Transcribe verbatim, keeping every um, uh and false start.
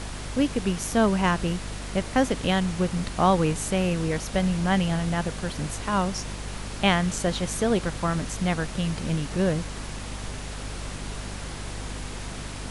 We could be so happy if Cousin Ann wouldn't always say we are spending money on another person's house, and such a silly performance never came to any good.